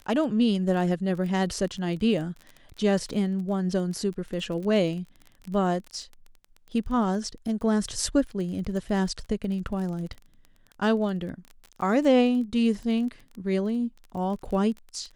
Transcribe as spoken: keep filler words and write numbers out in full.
I don't mean that I have never had such an idea, just in one's own superficial way, but... He paused and glanced swiftly into the fast-thickening twilight. I wonder, are they, do you think, really, all quite